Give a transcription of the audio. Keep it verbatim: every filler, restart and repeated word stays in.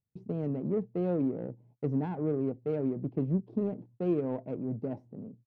Understand that your failure is not really a failure because you can't fail at your destiny.